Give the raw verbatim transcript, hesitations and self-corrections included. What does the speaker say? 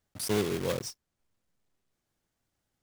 Absolutely was.